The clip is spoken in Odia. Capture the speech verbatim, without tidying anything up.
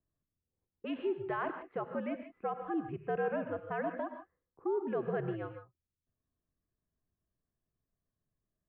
ଏହି ଡାର୍କ ଚକୋଲେଟ୍ ଟ୍ରଫଲ ଭିତରର ରସାଳତା ଖୁବ୍ ଲୋଭନୀୟ।